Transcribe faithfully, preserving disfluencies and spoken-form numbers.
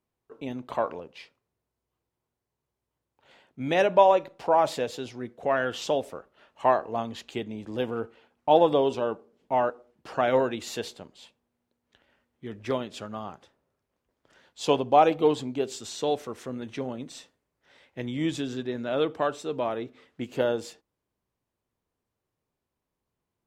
in cartilage. Metabolic processes require sulfur. Heart, lungs, kidneys, liver, all of those are, are priority systems. Your joints are not. So the body goes and gets the sulfur from the joints and uses it in the other parts of the body because